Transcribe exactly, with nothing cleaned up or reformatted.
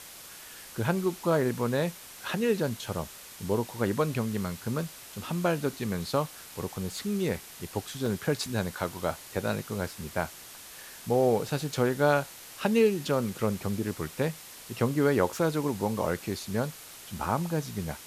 그 한국과 일본의 한일전처럼 모로코가 이번 경기만큼은 좀 한 발 더 뛰면서 모로코는 승리의 이 복수전을 펼친다는 각오가 대단할 것 같습니다. 뭐 사실 저희가 한일전 그런 경기를 볼 때 이 경기 외에 역사적으로 무언가 얽혀 있으면 좀 마음가짐이나